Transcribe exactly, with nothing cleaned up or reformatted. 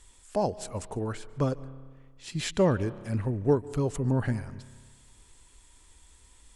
False, of course, but she started and her work fell from her hands.